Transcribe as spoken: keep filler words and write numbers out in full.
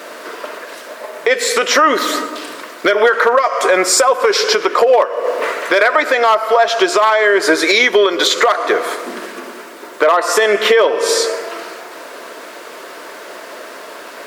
It's the truth that we're corrupt and selfish to the core, that everything our flesh desires is evil and destructive, that our sin kills.